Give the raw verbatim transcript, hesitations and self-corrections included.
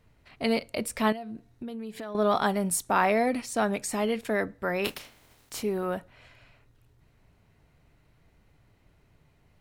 And it, it's kind of made me feel a little uninspired. So I'm excited for a break to